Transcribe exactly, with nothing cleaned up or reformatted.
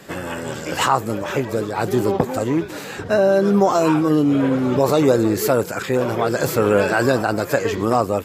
الحاضنة الوحيدة لعديد البطارين. الوضعية اللي صارت أخيرا هو على أثر الإعلان عن نتائج مناظر